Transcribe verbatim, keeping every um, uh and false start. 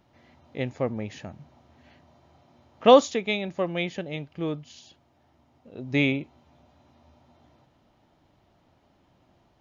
information. Cross-checking information includes the